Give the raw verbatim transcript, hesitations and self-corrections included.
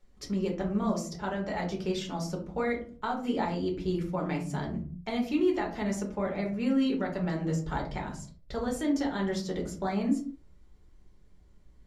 to get the most out of the educational support of the I E P for my son. And if you need that kind of support, I really recommend this podcast. To listen to Understood Explains,